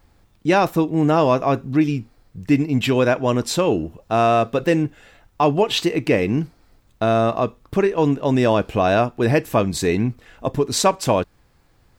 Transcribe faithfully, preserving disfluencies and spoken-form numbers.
Yeah, I thought, well, no, I, I really didn't enjoy that one at all. Uh, but then I watched it again. Uh, I put it on, on the iPlayer with headphones in. I put the subtitles.